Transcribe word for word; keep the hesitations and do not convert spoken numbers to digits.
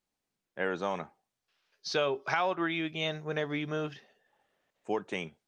Arizona. So how old were you again whenever you moved? fourteen.